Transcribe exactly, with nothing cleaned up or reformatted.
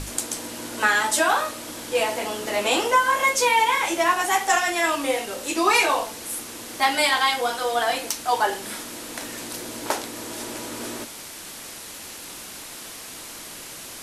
Macho, llegaste con tremenda borrachera y te vas a pasar toda la mañana durmiendo. ¿Y tu hijo? Está en medio de la calle jugando bola, ¿viste? Oh, calma.